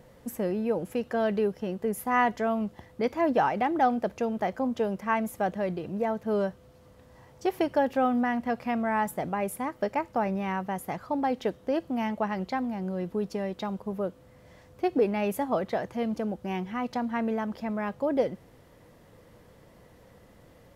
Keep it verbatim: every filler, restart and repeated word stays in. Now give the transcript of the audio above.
Sử dụng phi cơ điều khiển từ xa drone để theo dõi đám đông tập trung tại công trường Times vào thời điểm giao thừa. Chiếc phi cơ drone mang theo camera sẽ bay sát với các tòa nhà và sẽ không bay trực tiếp ngang qua hàng trăm ngàn người vui chơi trong khu vực. Thiết bị này sẽ hỗ trợ thêm cho một nghìn hai trăm hai mươi lăm camera cố định